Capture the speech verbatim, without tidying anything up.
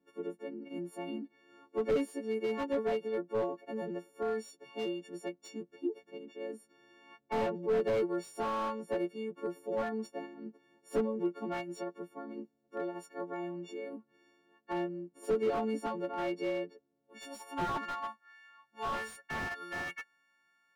would have been insane. Well, basically, they had a regular book, and then the first page was like two pink pages, um, where they were songs that if you performed them, someone would come out and start performing burlesque around you. Um, so the only song that I did, which was phenomenal, was, uh, like,